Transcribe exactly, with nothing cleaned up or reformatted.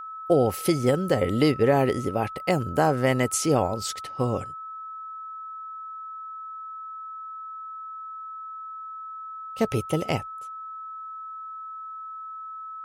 och fiender lurar i vartenda venetianskt hörn. Kapitel ett.